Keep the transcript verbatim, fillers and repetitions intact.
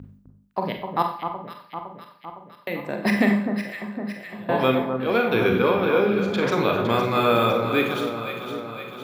Okay. Inte. Ja, men jag vet inte riktigt. Jag, jag är lite tveksam där. Men uh, det är kanske...